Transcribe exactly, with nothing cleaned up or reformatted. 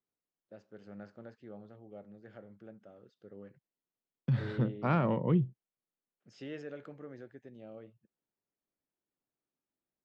Las personas con las que íbamos a jugar nos dejaron plantados, pero bueno. Ah, ho- Eh, hoy. sí, ese era el compromiso que tenía hoy.